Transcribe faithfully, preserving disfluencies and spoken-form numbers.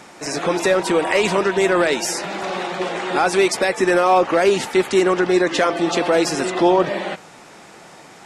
As it comes down to an eight hundred metre race. As we expected in all great fifteen hundred metre championship races, it's good